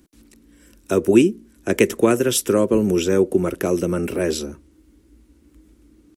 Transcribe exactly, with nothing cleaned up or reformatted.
Avui, aquest quadre es troba al Museu Comarcal de Manresa.